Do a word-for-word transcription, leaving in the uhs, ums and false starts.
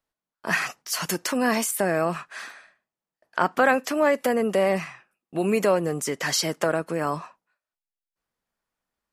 아, 저도 통화했어요. 아빠랑 통화했다는데 못 믿었는지 다시 했더라고요.